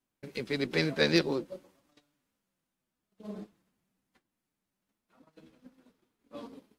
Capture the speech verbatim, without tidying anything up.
En Filipinas te dijo.